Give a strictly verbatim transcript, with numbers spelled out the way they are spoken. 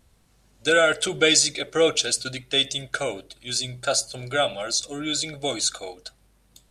There are two basic approaches to dictating code: using custom grammars or using voice code.